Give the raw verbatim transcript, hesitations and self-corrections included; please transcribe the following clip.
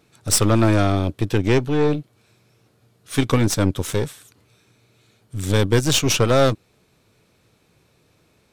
הסולן היה פיטר גבריאל, פיל קולינס היה מתופף, ובאיזשהו שלב